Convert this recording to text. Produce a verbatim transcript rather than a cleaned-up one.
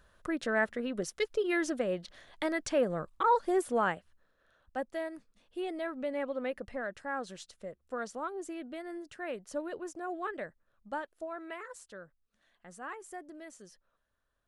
preacher after he was fifty years of age and a tailor all his life. But then he had never been able to make a pair of trousers to fit for as long as he had been in the trade, so it was no wonder. But for master, as I said to Missus